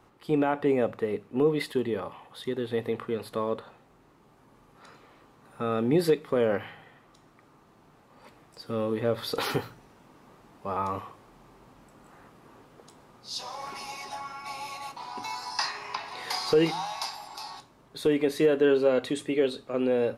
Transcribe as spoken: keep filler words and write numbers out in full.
Key mapping update. Movie Studio. See if there's anything pre-installed. Uh, music player. So we have. Wow. So you, so you can see that there's uh, two speakers on the